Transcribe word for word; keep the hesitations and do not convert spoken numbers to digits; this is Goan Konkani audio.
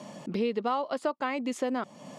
भेदभाव असो कांय दिसना.